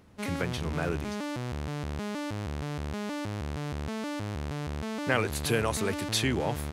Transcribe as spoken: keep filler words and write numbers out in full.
conventional melodies. Now let's turn oscillator two off.